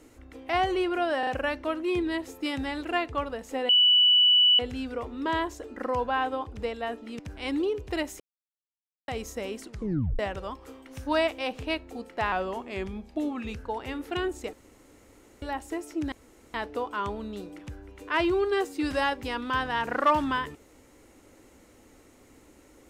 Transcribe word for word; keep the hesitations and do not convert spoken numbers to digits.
El libro de récord Guinness tiene el récord de ser el libro más robado de las librerías. En mil trescientos noventa y seis, un cerdo fue ejecutado en público en Francia por el asesinato a un niño. Hay una ciudad llamada Roma